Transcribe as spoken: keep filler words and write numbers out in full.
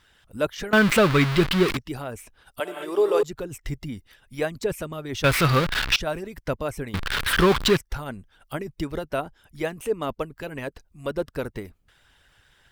लक्षणांचा वैद्यकीय इतिहास आणि न्यूरोलॉजिकल स्थिती यांच्या समावेशासह शारीरिक तपासणी स्ट्रोकचे स्थान आणि तीव्रता यांचे मापन करण्यात मदत करते.